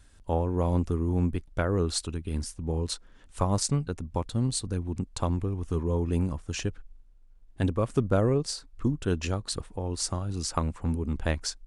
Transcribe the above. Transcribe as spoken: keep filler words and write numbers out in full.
All round the room big barrels stood against the walls, fastened at the bottom so they wouldn't tumble with the rolling of the ship. And above the barrels, pewter jugs of all sizes hung from wooden pegs.